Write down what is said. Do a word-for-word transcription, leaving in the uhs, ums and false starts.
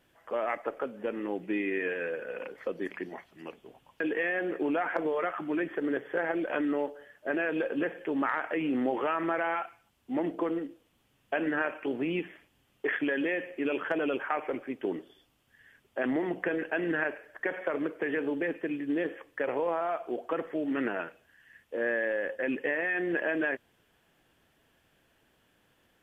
أعتقد أنه بصديقي محسن مرزوق. الآن ألاحظ ورغم ليس من السهل أنه أنا لست مع أي مغامرة ممكن أنها تضيف إخلالات إلى الخلل الحاصل في تونس. ممكن أنها تكثر من التجاذبات اللي الناس كرهوها وقرفوا منها. آه الآن أنا